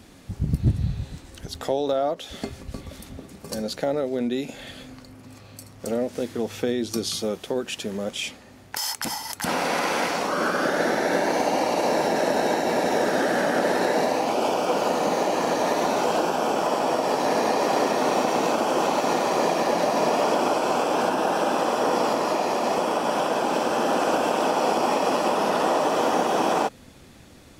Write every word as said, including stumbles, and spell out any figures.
It's cold out and it's kind of windy, but I don't think it'll phase this uh, torch too much.